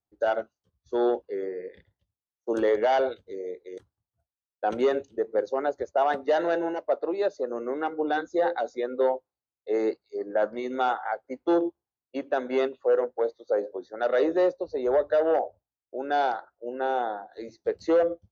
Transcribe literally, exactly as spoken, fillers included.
dar su, eh, su legal eh, eh, también de personas que estaban ya no en una patrulla, sino en una ambulancia haciendo eh, eh, la misma actitud, y también fueron puestos a disposición. A raíz de esto se llevó a cabo una, una inspección